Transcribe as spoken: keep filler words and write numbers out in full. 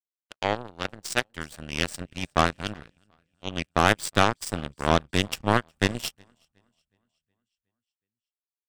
all eleven sectors in the S and P five hundred. Only five stocks in the broad benchmark finished